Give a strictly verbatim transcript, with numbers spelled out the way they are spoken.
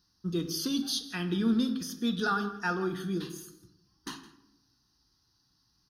Tinted seats and unique Speedline alloy wheels.